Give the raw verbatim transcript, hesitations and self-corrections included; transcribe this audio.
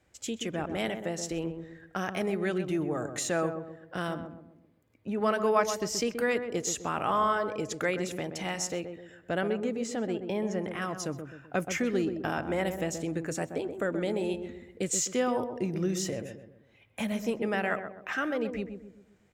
teach about manifesting, uh, and they really do work. So um, you want to go watch The Secret. It's spot on. It's great. It's fantastic. But I'm going to give you some of the ins and outs of, of truly uh, manifesting, because I think for many, it's still elusive. And I think no matter how many people